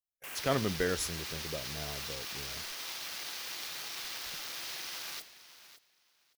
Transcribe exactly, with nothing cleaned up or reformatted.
It's kind of embarrassing to think about now, but you know.